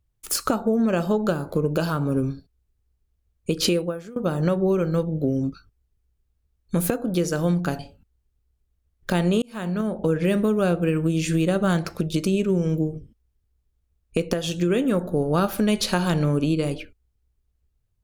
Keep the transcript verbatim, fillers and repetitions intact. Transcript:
tukahuumuraho gakuruga aha murimo. Ekyebwa juba n'obworo n'obugumba mufe kugyezaho mukare. Kaniihano orurembo rwabire rwijwire abantu kugira irungu. Etajujure nyoko wafuna ekihaha noriirayo.